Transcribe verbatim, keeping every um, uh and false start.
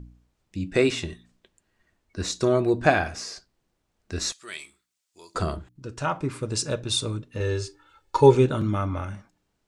Be patient. The storm will pass. The spring will come. The topic for this episode is COVID on my mind.